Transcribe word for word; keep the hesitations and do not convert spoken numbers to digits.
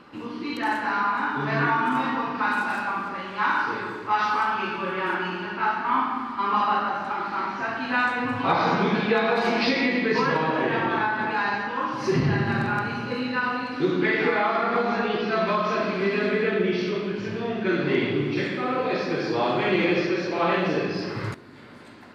Tutti da dama, veramente con calza consegna, Pasquale e Goriani, no? Amava abbastanza, chi l'ha venuto? Ma lui chi ha successo di questo? Perché la cosa di una bozza di vedere il misto, tu non cantevi, c'è quello che è spesso, a venire spesso a